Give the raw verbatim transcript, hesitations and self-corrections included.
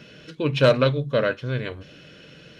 Escuchar la cucaracha sería muy...